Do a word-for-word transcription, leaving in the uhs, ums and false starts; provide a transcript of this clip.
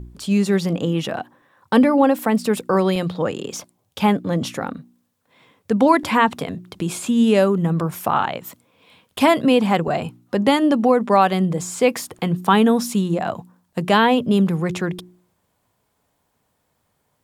to users in Asia under one of Friendster's early employees, Kent Lindstrom. The board tapped him to be C E O number five. Kent made headway, but then the board brought in the sixth and final C E O, a guy named Richard.